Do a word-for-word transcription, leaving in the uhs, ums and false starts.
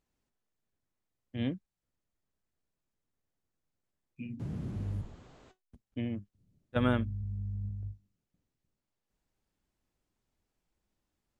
مم. مم. مم. تمام.